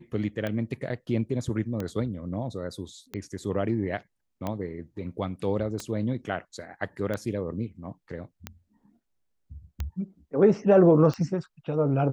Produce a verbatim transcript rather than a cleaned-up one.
pues literalmente cada quien tiene su ritmo de sueño, ¿no? O sea, sus, este, su horario ideal, ¿no? De, de en cuanto a horas de sueño y claro, o sea, a qué horas ir a dormir, ¿no? Creo. Te voy a decir algo, no sé si has escuchado hablar